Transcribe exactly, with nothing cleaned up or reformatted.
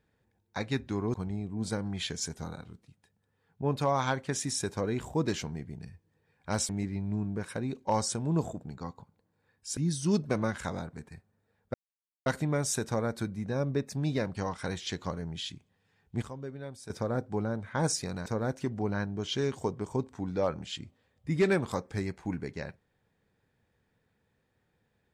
اگه درست کنی روزم میشه ستاره رو دید. منتها هر کسی ستاره خودشو میبینه. از میری نون بخری آسمون خوب نگاه کن. سی زود به من خبر بده. وقتی من ستارت رو دیدم بهت میگم که آخرش چه کاره میشی. میخوام ببینم ستارت بلند هست یا نه. ستارت که بلند باشه خود به خود پولدار میشی. دیگه نمیخواد پی پول بگرد.